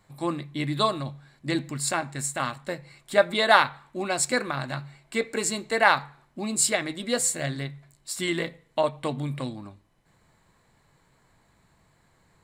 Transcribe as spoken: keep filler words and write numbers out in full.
con il ritorno del pulsante Start, che avvierà una schermata che presenterà un insieme di piastrelle stile otto punto uno.